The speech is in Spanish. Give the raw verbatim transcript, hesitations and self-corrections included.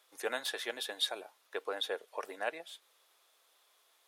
Funcionan sesiones en sala, que pueden ser ordinarias